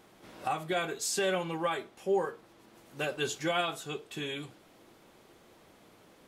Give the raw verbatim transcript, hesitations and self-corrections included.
I've got it set on the right port that this drive's hooked to.